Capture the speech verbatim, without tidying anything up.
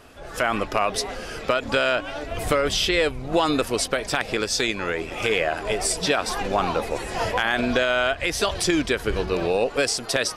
Found the pubs, but uh, for sheer wonderful, spectacular scenery here, it's just wonderful. And uh, it's not too difficult to walk. There's some test